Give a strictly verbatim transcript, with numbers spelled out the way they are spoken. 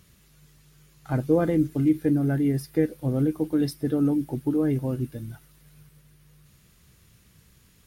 Ardoaren polifenolari esker odoleko kolesterol on kopurua igo egiten da.